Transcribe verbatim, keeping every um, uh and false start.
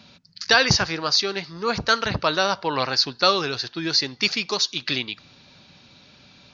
Tales afirmaciones no están respaldadas por los resultados de los estudios científicos y clínicos.